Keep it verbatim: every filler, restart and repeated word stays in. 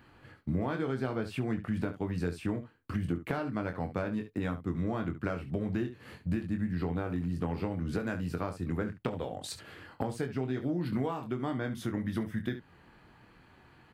Moins de réservations et plus d'improvisation, plus de calme à la campagne et un peu moins de plages bondées. Dès le début du journal, Élise Dangean nous analysera ces nouvelles tendances. En cette journée rouge, noire demain même selon Bison Futé.